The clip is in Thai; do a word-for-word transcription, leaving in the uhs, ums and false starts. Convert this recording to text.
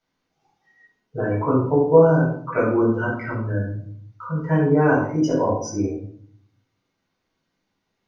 หลายคนพบว่ากระบวนทัดคำนั้นค่อนข้างยากที่จะออกเสียง